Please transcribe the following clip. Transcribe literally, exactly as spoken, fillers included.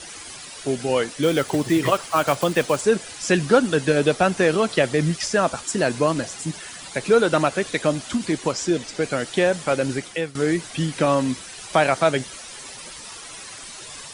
Oh boy. Là, le côté rock francophone était possible. C'est le gars de, de, de Pantera qui avait mixé en partie l'album, asti. Fait que là, là, dans ma tête, c'était comme tout est possible. Tu peux être un keb, faire de la musique heavy, puis comme faire affaire avec